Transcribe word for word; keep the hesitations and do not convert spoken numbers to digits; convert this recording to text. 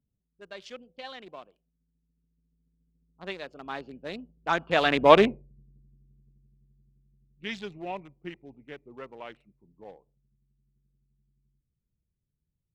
that they shouldn't tell anybody. I think that's an amazing thing. Don't tell anybody. Jesus wanted people to get the revelation from God.